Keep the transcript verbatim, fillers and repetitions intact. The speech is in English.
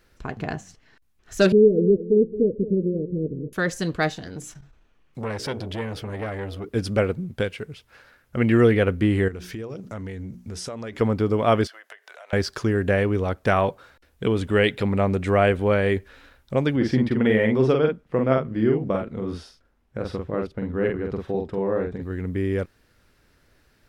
podcast. So here, first impressions. What I said to Janice when I got here is it's better than pictures. I mean, you really got to be here to feel it. I mean, the sunlight coming through the, obviously we picked a nice clear day. We lucked out. It was great coming down the driveway. I don't think we've seen too many angles of it from that view, but it was, yeah, so far it's been great. We got the full tour. I think we're going to be at